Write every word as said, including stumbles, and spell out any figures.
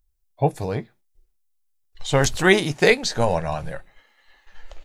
hopefully. So there's three things going on there.